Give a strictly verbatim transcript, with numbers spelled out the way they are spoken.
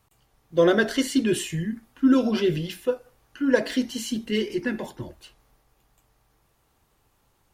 Dans la matrice ci-dessus, plus le rouge est vif, plus la criticité est importante.